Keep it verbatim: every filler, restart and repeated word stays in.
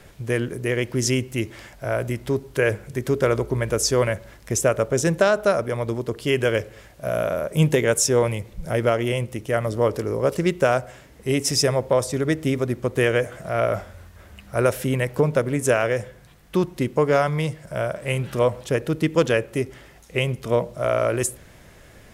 del, dei requisiti eh, di, tutte, di tutta la documentazione che è stata presentata. Abbiamo dovuto chiedere eh, integrazioni ai vari enti che hanno svolto le loro attività e ci siamo posti l'obiettivo di poter eh, alla fine contabilizzare tutti i programmi eh, entro, cioè tutti i progetti entro eh, le